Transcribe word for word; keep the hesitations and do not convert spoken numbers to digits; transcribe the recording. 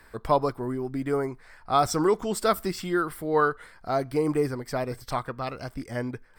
Republic, where we will be doing uh, some real cool stuff this year for uh, game days. I'm excited to talk about it at the end